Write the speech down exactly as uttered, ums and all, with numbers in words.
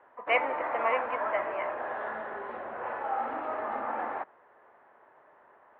بتتعبني في التمارين جدا يعني.